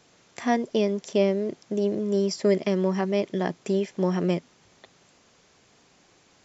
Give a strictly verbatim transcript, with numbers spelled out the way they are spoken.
Tan Ean Kiam Lim Nee Soon and Mohamed Latiff Mohamed